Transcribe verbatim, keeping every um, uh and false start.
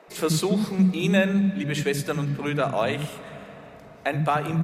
versuchen Ihnen, liebe Schwestern und Brüder, euch ein paar